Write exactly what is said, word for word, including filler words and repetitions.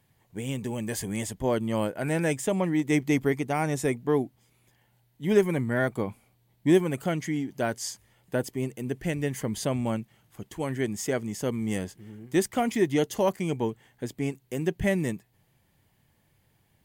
we ain't doing this and we ain't supporting y'all. And then, like, someone, re- they, they break it down and it's like, bro, you live in America. You live in a country that's that's been independent from someone for two hundred seventy-something years. Mm-hmm. This country that you're talking about has been independent